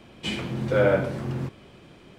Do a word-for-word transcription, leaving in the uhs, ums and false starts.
Dad.